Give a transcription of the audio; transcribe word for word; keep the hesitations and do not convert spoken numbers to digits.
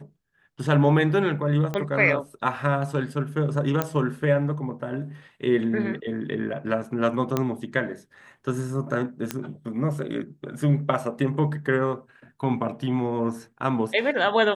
Entonces, al momento en el cual ibas tocando Solfeo. las, ajá, sol, solfeo, o sea, ibas solfeando como tal el, Ujú. el- el- la- las, las notas musicales. Entonces, eso también es, un- pues, no sé, es un pasatiempo que creo compartimos ambos. Es verdad, bueno,